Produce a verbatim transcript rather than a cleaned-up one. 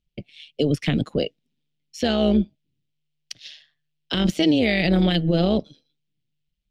it was kind of quick. So I'm sitting here and I'm like, well,